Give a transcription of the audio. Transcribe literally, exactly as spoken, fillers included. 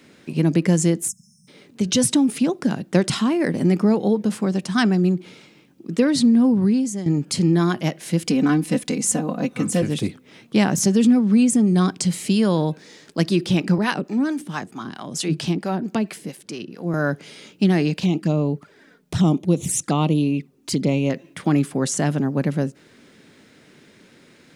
you know, because it's, they just don't feel good. They're tired and they grow old before their time. I mean, there's no reason to not at fifty, and I'm fifty, so I can I'm say there's, yeah, so there's no reason not to feel like you can't go out and run five miles, or you can't go out and bike fifty, or, you know, you can't go pump with Scotty today at twenty-four seven or whatever.